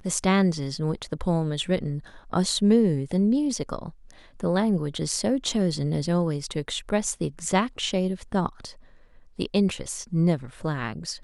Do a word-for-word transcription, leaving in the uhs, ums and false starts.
The stanzas in which the poem is written are smooth and musical. The language is so chosen as always to express the exact shade of thought. The interest never flags.